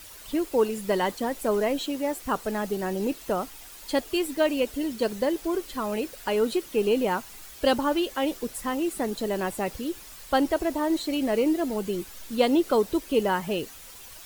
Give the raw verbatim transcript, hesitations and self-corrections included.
राखीव पोलीस दलाच्या चौऱ्याऐंशीव्या स्थापना दिनानिमित्त छत्तीसगड येथील जगदलपूर छावणीत आयोजित केलेल्या प्रभावी आणि उत्साही संचलनासाठी पंतप्रधान श्री नरेंद्र मोदी यांनी कौतुक केलं आहे.